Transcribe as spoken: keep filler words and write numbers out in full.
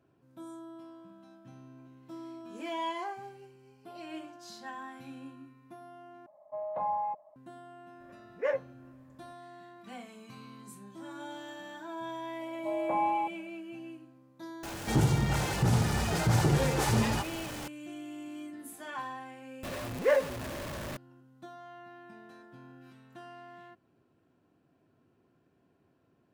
Yeah, it shines. There's light inside.